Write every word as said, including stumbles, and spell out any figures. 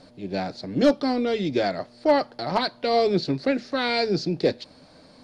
You got some milk on there, you got a fork, a hot dog, and some french fries, and some ketchup.